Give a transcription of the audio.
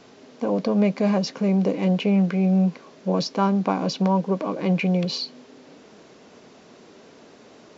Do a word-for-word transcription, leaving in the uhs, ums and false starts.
The automaker has claimed the engineering was done by a small group of engineers.